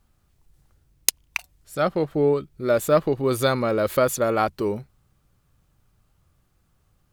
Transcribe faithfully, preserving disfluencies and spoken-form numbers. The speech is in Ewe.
Seƒoƒo le seƒoƒoze me le fesre la to.